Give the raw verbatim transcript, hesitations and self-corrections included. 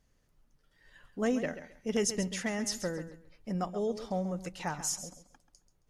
Later, it has been transferred in the old home of the castle.